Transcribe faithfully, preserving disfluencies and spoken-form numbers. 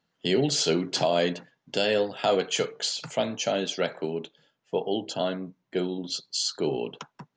He also tied Dale Hawerchuk's franchise record for all-time goals scored.